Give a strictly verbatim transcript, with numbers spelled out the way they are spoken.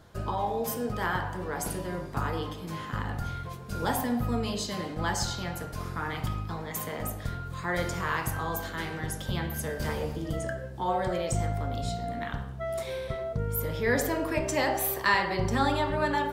all so that the rest of their body can have less inflammation and less chance of chronic illnesses, heart attacks, Alzheimer's, cancer, diabetes, all related to inflammation in the mouth. So here are some quick tips. I've been telling everyone that